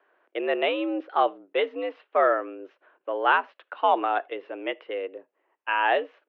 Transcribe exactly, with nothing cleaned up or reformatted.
In the names of business firms, the last comma is omitted, as